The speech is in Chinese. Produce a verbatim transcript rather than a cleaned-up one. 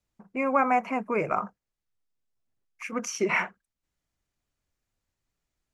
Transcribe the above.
因为外卖太贵了，吃不起。